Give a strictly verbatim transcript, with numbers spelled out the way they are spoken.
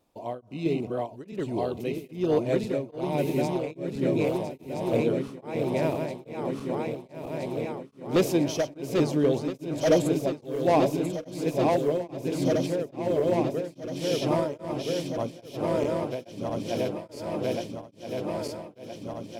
are being brought ridicule. They feel as though God is angry and they're crying out. Listen, shepherds of Israel, Joseph like flood. It's all wrong. This is what shine, shine, shine, shine, shine, shine, shine, shine, shine,